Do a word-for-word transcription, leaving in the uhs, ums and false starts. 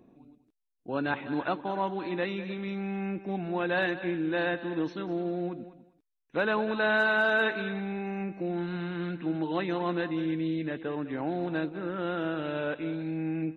ونحن أقرب إليه منكم ولكن لا تبصرون فلولا إن كنتم غير مدينين ترجعونها إن